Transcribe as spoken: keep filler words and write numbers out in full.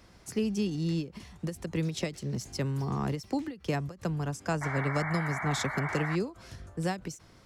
наследию и достопримечательностям республики. Об этом мы рассказывали в одном из наших интервью. Запись